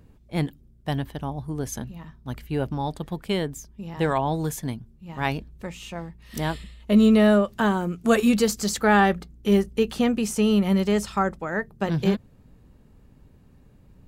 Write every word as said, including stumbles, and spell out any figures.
And benefit all who listen. Yeah. Like if you have multiple kids, yeah. they're all listening, yeah, right? For sure. Yep. And you know, um, what you just described, is it can be seen, and it is hard work, but mm-hmm. it